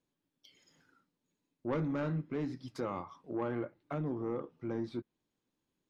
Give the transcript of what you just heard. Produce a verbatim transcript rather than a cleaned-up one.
One man plays guitar while another plays the